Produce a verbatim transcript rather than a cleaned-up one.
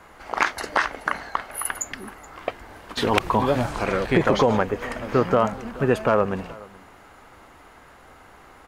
Olkoon. Pikku kommentit. Tota, mites päivä meni?